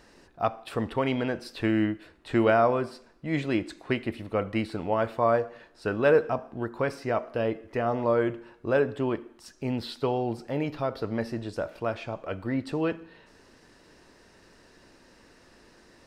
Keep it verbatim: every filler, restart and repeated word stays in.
up from twenty minutes to two hours. Usually it's quick if you've got decent Wi-Fi. So let it up, request the update, download, let it do its installs, any types of messages that flash up, agree to it.